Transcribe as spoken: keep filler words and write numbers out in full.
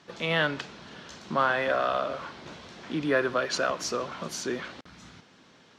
and my uh, E D I device out. So let's see.